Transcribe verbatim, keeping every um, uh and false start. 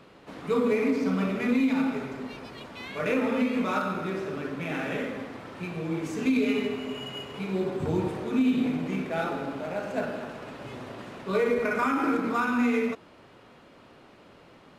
जो मेरी समझ में नहीं आते थे, बड़े होने के बाद मुझे समझ में आए कि वो इसलिए कि वो भोजपुरी हिंदी का उन पर असर था। तो एक प्रकांड विद्वान ने